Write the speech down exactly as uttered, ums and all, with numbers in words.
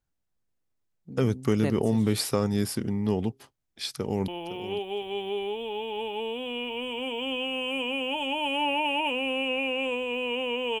Evet, Hmm, böyle bir on beş Raptir. saniyesi ünlü olup işte orada or